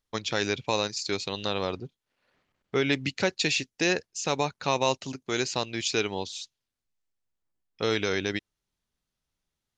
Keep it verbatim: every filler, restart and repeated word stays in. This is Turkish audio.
Japon çayları falan istiyorsan onlar vardır. Böyle birkaç çeşitte sabah kahvaltılık böyle sandviçlerim olsun. Öyle öyle bir